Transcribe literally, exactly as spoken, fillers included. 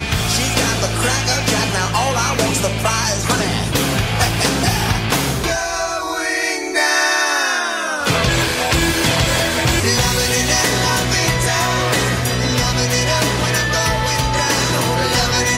She's got the cracker jack, now all I want's the prize, honey. Going down. Loving it and loving down. Loving it up when I'm going down. Loving it.